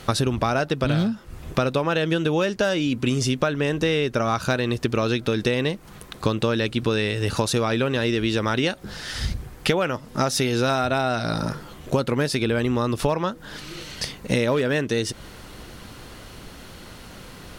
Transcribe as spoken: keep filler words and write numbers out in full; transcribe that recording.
hacer un parate para, uh-huh. para tomar el avión de vuelta y principalmente trabajar en este proyecto del T N con todo el equipo de, de José Bailón ahí de Villa María, que bueno, hace ya hará cuatro meses que le venimos dando forma. Eh, obviamente es